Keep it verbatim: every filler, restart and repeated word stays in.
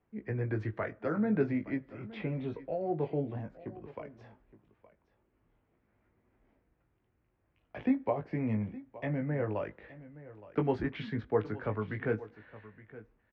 And then does he fight Thurman? Does he? It, it changes all the whole landscape of the fights. I think boxing and M M A are like the most interesting sports to cover because